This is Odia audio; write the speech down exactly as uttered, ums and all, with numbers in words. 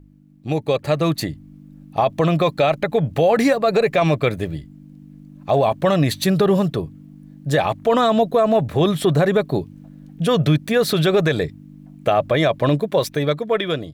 ମୁଁ କଥା ଦଉଚି, ଆପଣଙ୍କ କାର୍‌ଟାକୁ ବଢ଼ିଆ ବାଗରେ କାମ କରିଦେବି, ଆଉ ଆପଣ ନିଶ୍ଚିନ୍ତ ରୁହନ୍ତୁ ଯେ ଆପଣ ଆମକୁ ଆମ ଭୁଲ ସୁଧାରିବାକୁ ଯୋଉ ଦ୍ୱିତୀୟ ସୁଯୋଗ ଦେଲେ, ତା' ପାଇଁ ଆପଣଙ୍କୁ ପସ୍ତେଇବାକୁ ପଡ଼ିବନି।